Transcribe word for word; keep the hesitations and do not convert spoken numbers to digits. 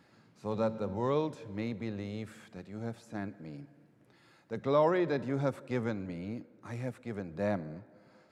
so that the world may believe that you have sent me. The glory that you have given me, I have given them,